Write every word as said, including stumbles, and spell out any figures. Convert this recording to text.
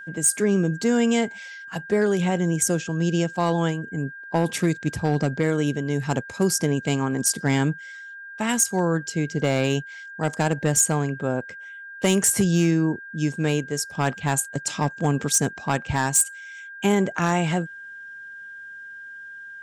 this dream of doing it. I barely had any social media following, and all truth be told, I barely even knew how to post anything on Instagram. Fast forward to today, where I've got a best-selling book. Thanks to you, you've made this podcast a top one percent podcast. And I have